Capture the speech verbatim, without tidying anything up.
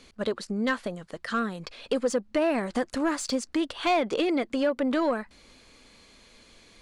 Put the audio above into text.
But it was nothing of the kind. It was a bear that thrust his big head in at the open door.